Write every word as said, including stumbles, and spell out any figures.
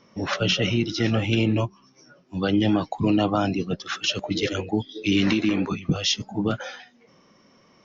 ubufasha hirya no hino mu banyamakuru n'abandi badufasha kugira ngo iyi ndirimbo ibashe kuba